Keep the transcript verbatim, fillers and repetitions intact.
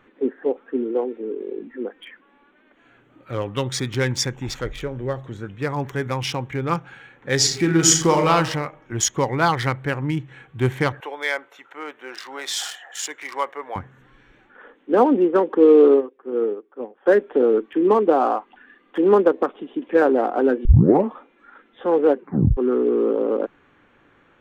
et fort tout le long de, du match. Alors donc c'est déjà une satisfaction de voir que vous êtes bien rentré dans le championnat. Est-ce que le score large, le score large a permis de faire tourner un petit peu, de jouer ceux qui jouent un peu moins? Non, disons que, que qu'en fait euh, tout le monde a tout le monde a participé à la à la victoire sans attendre le